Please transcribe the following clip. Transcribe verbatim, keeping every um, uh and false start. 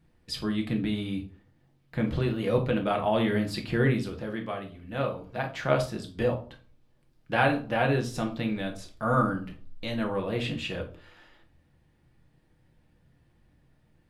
where you can be completely open about all your insecurities with everybody you know, that trust is built. That that is something that's earned in a relationship.